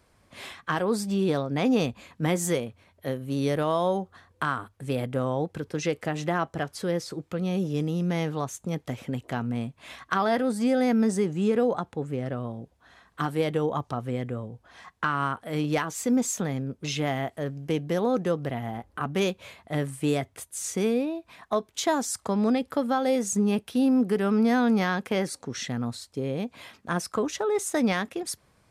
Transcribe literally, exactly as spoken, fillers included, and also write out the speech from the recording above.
A rozdíl není mezi vírou a vědou, protože každá pracuje s úplně jinými vlastně technikami, ale rozdíl je mezi vírou a pověrou a vědou a pavědou. A já si myslím, že by bylo dobré, aby vědci občas komunikovali s někým, kdo měl nějaké zkušenosti a zkoušeli se nějakým způsobem